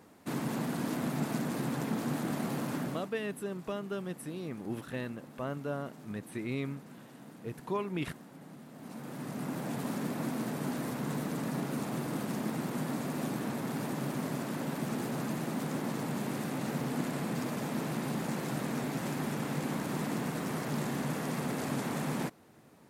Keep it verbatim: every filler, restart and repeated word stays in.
מה בעצם פנדה מציעים? ובכן, פנדה מציעים את כל מכ...